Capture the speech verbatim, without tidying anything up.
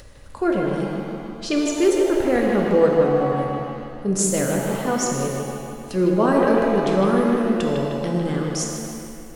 Accordingly, she was busy preparing her board one morning, when Sarah, the housemaid, threw wide open the drawing-room door and announced,